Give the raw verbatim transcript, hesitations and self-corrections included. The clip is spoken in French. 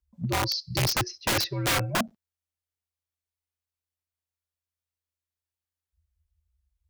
dans, dans cette situation-là, non?